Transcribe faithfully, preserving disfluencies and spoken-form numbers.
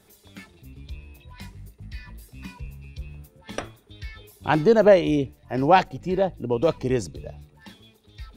عندنا بقى ايه انواع كتيره لموضوع الكريسبي ده.